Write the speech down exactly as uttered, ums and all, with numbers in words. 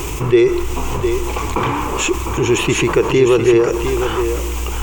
de, de justificativa de